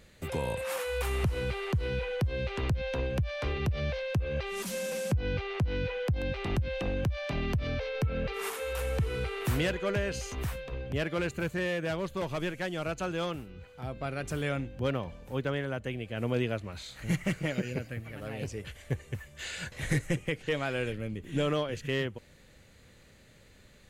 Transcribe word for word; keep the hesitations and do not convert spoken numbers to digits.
Miércoles, miércoles trece de agosto, Javier Caño, Arratsaldeon. Ah, para Arratsaldeon. Bueno, hoy también en la técnica, no me digas más. Hoy en la técnica también, sí. Qué malo eres, Mendy. No, no, es que...